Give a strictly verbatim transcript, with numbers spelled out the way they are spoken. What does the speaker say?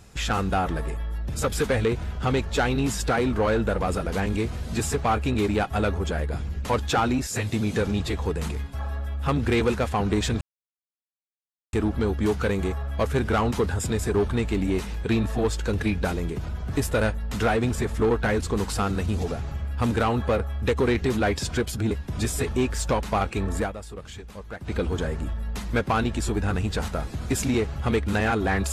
शानदार लगे। सबसे पहले हम एक चाइनीज स्टाइल रॉयल दरवाजा लगाएंगे, जिससे पार्किंग एरिया अलग हो जाएगा, और चालीस सेंटीमीटर नीचे खोदेंगे। हम ग्रेवल का फाउंडेशन के रूप में उपयोग करेंगे और फिर ग्राउंड को धंसने से रोकने के लिए रीइंफोर्स्ड कंक्रीट डालेंगे। इस तरह ड्राइविंग से फ्लोर टाइल्स को नुकसान नहीं होगा। हम ग्राउंड पर डेकोरेटिव लाइट स्ट्रिप्स भी ले, जिससे एक स्टॉप पार्किंग ज्यादा सुरक्षित और प्रैक्टिकल हो जाएगी। मैं पानी की सुविधा नहीं चाहता, इसलिए हम एक नया लैंड